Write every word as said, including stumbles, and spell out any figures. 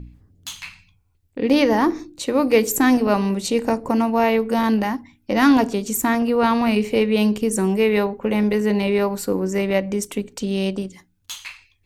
Lira kibuga ekisangibwa mu bukiikakkono bwa Uganda era nga kye kisangibwamu ebifo eby'enkizo ng'ebyobukulembeze n'ebyobusuubuzi ebya disitulikiti y'e Lira.